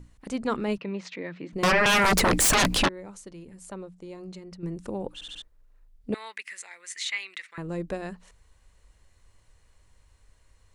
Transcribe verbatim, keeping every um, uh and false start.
I did not make a mystery of his name to excite curiosity, as some of the young gentlemen thought, nor because I was ashamed of my low birth.